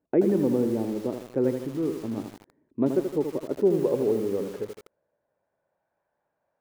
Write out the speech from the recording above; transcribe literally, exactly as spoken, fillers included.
ꯑꯩꯅ ꯃꯃꯜ ꯌꯥꯝꯂꯕ ꯀꯂꯦꯛꯇꯤꯕꯜ ꯑꯃ ꯃꯁꯛ ꯊꯣꯛꯄ ꯑꯇꯣꯡꯕ ꯑꯃ ꯑꯣꯏꯅ ꯌꯣꯟꯈ꯭ꯔꯦ꯫